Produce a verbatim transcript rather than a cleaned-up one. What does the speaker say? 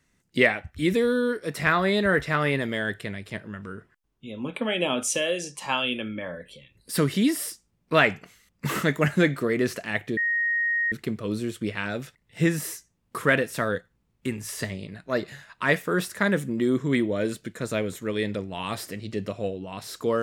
Yeah, either Italian or Italian-American. I can't remember. Yeah, I'm looking right now. It says Italian-American. So he's like, like one of the greatest active composers we have. His credits are insane. Like, I first kind of knew who he was because I was really into Lost, and he did the whole Lost score.